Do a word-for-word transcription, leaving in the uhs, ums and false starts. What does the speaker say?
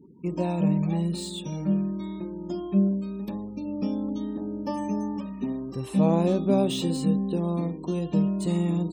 that I missed her. The fire brushes the dark with a dance.